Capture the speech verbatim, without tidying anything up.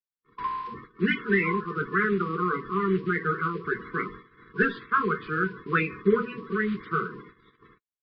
Nickname for the granddaughter of arms maker Alfred Krupp, this howitzer weighed forty-three tons.